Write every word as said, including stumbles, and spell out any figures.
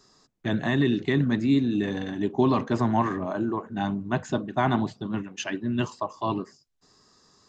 كان قال الكلمة دي ل- لكولر كذا مرة، قال له احنا المكسب بتاعنا مستمر، مش عايزين نخسر خالص.